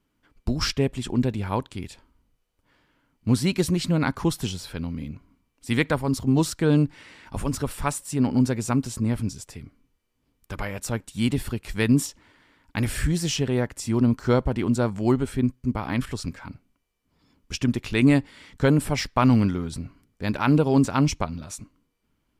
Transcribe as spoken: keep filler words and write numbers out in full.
buchstäblich unter die Haut geht. Musik ist nicht nur ein akustisches Phänomen. Sie wirkt auf unsere Muskeln, auf unsere Faszien und unser gesamtes Nervensystem. Dabei erzeugt jede Frequenz eine physische Reaktion im Körper, die unser Wohlbefinden beeinflussen kann. Bestimmte Klänge können Verspannungen lösen, während andere uns anspannen lassen.